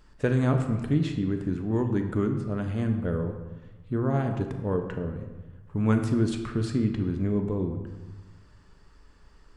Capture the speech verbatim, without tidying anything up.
Setting out from Clichy with his worldly goods on a hand-barrow, he arrived at the oratory, from whence he was to proceed to his new abode.